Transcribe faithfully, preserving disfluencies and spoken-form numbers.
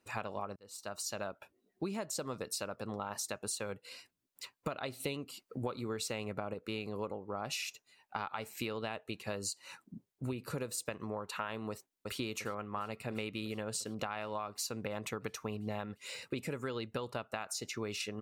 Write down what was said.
had a lot of this stuff set up. We had some of it set up in the last episode, but I think what you were saying about it being a little rushed, uh, I feel that because we could have spent more time with Pietro and Monica, maybe, you know, some dialogue, some banter between them. We could have really built up that situation